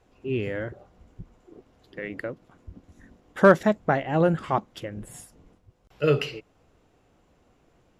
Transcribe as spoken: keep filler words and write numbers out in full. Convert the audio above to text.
here. There you go. Perfect by Alan Hopkins. Okay.